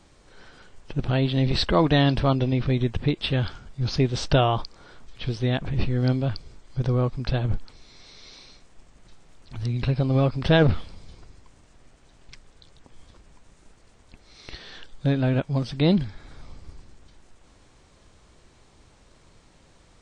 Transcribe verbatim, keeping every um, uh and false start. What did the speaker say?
to the page, and if you scroll down to underneath where you did the picture, you'll see the star, which was the app, if you remember, with the welcome tab. So you can click on the welcome tab, let it load up once again.